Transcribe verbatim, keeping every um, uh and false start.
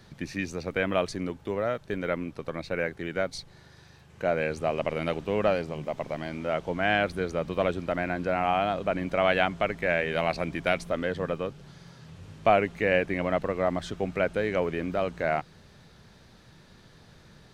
El vint-i-sis de setembre al cinc d'octubre tindrem tota una sèrie d'activitats que des del Departament de Cultura, des del Departament de Comerç, des de tot l'Ajuntament en general, venim treballant perquè, i de les entitats també, sobretot, perquè tinguem una programació completa i gaudim del que